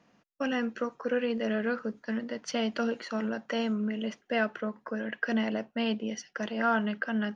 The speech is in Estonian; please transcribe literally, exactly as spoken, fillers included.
Vanemprokuröridele rõhutanud, et see ei tohiks olla teema, millest peaprokurör kõneleb meedias ega reaalne kannataja.